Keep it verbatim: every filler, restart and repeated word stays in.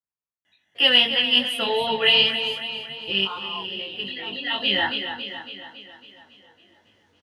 Que venden en sobres, eh, que es la Navidad.